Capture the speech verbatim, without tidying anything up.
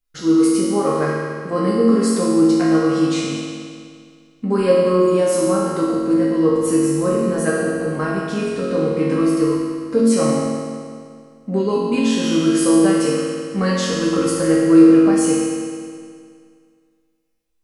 можливості ворога, вони використовують аналогічні. Бо якби ув'язували докупи не було б цих зборів на закупку мавіків то тому підрозділу, то цьому. Було б більше живих солдатів, менше використаних боєприпасів,